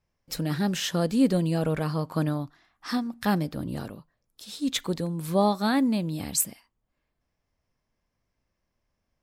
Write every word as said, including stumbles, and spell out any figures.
تونه هم شادی دنیا رو رها کنه و هم غم دنیا رو که هیچ کدوم واقعا نمیارزه.